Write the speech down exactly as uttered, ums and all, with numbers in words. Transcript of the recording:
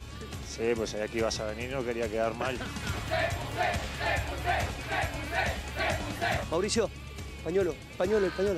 Sí, pues sabía que ibas a venir y no quería quedar mal. Mauricio, pañuelo, pañuelo, el pañuelo.